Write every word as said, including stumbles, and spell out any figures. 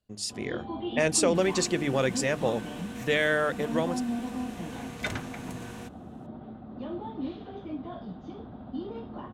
sphere. And so let me just give you one example. There in Romans